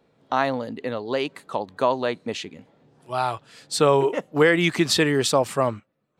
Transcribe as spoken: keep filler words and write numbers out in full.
island in a lake called Gull Lake, Michigan. Wow. So where do you consider yourself from?